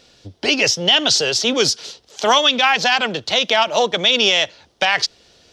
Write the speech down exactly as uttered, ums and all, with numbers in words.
biggest nemesis. He was throwing guys at him to take out Hulkamania back.